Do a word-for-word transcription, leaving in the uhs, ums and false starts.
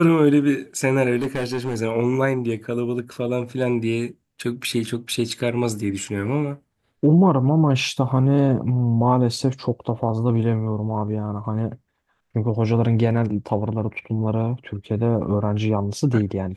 Umarım öyle bir senaryoyla karşılaşmayız. Yani online diye kalabalık falan filan diye çok bir şey çok bir şey çıkarmaz diye düşünüyorum ama Umarım ama işte hani maalesef çok da fazla bilemiyorum abi yani hani çünkü hocaların genel tavırları tutumları Türkiye'de öğrenci yanlısı değil yani